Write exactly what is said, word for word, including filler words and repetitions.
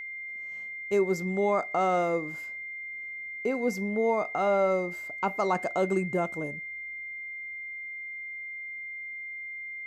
It was more of, it was more of, I felt like an ugly duckling.